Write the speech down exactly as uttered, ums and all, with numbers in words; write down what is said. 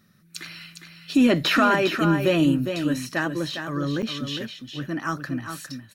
He had tried, he had tried in vain, vain to establish, to establish a relationship, relationship with an alchemist. With an alchemist.